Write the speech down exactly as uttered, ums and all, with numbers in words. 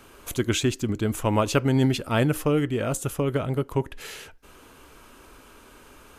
Geschichte mit dem Format. Ich habe mir nämlich eine Folge, die erste Folge angeguckt